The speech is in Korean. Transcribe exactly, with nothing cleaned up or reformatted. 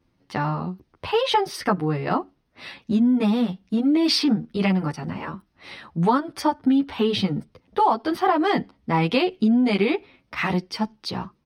저 patience가 뭐예요? 인내, 인내심이라는 거잖아요. One taught me patience. 또 어떤 사람은 나에게 인내를 가르쳤죠.